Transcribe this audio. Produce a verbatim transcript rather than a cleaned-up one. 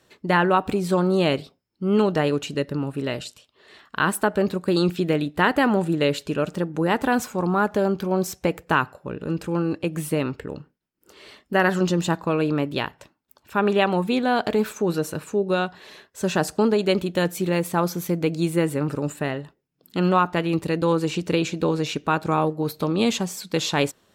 de a lua prizonieri, nu de a-i ucide pe movilești. Asta pentru că infidelitatea movileștilor trebuia transformată într-un spectacol, într-un exemplu. Dar ajungem și acolo imediat. Familia movilă refuză să fugă, să-și ascundă identitățile sau să se deghizeze în vreun fel. În noaptea dintre douăzeci și trei și douăzeci și patru august o mie șase sute șaisprezece,